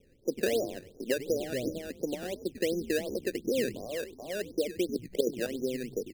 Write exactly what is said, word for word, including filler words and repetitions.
The playoffs. Your plan tomorrow to train your outlook of the game. Our, our objective is to take one game and take